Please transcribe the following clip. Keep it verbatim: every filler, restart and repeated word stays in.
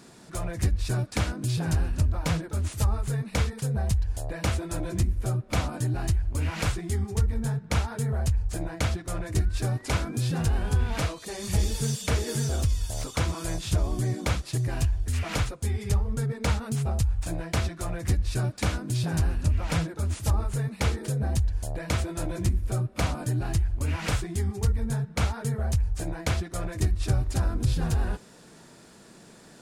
Gonna get your time to shine. Nobody but stars in here tonight, dancing underneath the party light. When I see you working that body right, tonight you're gonna get your time to shine. Y'all came here to give it up, so come on and show me what you got. It's about to be on, baby, non-stop. Tonight you're gonna get your time to shine. Nobody but stars in here tonight, dancing underneath the party light. When I see you working that body right, tonight you're gonna get your time to shine.